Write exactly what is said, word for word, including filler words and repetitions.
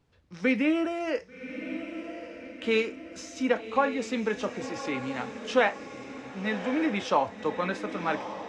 Vedere che si raccoglie sempre ciò che si semina. Cioè, nel duemiladiciotto, quando è stato il marketing